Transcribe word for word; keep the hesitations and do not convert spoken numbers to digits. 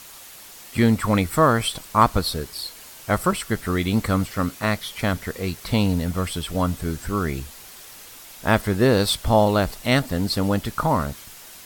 June twenty-first, Opposites. Our first scripture reading comes from Acts chapter eighteen and verses one through three. After this, Paul left Athens and went to Corinth.